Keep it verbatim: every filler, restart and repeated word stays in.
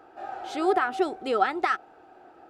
十五打数六安打。